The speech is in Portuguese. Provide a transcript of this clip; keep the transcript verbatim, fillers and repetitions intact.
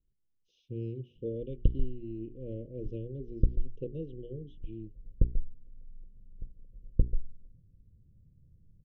Sim, fora que ah, as armas, às vezes, até nas mãos de.